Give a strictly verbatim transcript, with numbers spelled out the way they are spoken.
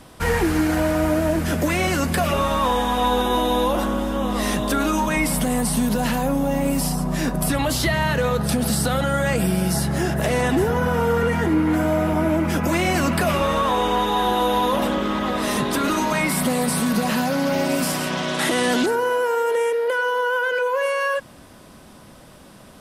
We'll go through the wastelands, through the highways, till my shadow turns to sun rays. And on and on we'll go through the wastelands, through the highways, and on.